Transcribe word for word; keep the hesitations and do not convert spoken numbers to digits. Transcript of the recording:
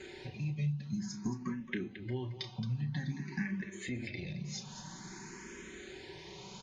The event is open to both military and civilians.